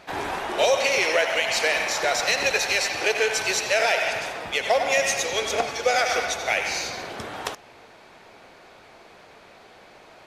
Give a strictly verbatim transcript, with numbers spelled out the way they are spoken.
Okay, Red Wings-Fans, das Ende des ersten Drittels ist erreicht. Wir kommen jetzt zu unserem Überraschungspreis.